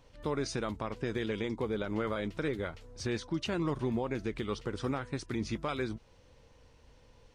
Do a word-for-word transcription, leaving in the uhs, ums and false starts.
actores serán parte del elenco de la nueva entrega. Se escuchan los rumores de que los personajes principales